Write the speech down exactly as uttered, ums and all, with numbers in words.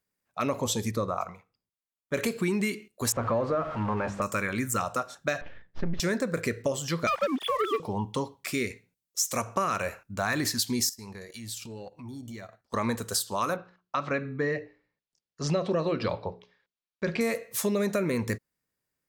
hanno acconsentito a darmi. Perché quindi questa cosa non è stata realizzata? Beh, semplicemente perché post giocare mi sono reso conto che strappare da Alice is Missing il suo media puramente testuale avrebbe snaturato il gioco, perché fondamentalmente